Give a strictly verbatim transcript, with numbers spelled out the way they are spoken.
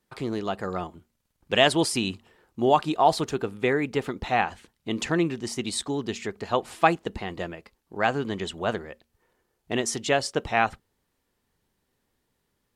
shockingly like our own. But as we'll see, Milwaukee also took a very different path in turning to the city's school district to help fight the pandemic rather than just weather it. And it suggests the path